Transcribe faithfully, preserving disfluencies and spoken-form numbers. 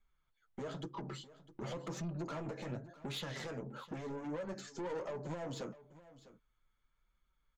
وياخدوا كوبي ويحطوا في النوت بوك عندك هنا ويشغلوا ويولد في براوزر